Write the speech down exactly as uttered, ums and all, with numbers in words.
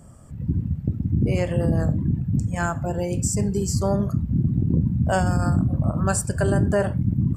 फिर यहाँ पर एक सिंधी सॉन्ग मस्त कलंदर